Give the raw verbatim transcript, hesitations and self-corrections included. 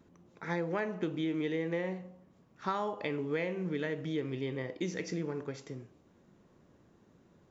I want to be a millionaire, how and when will I be a millionaire is actually one question.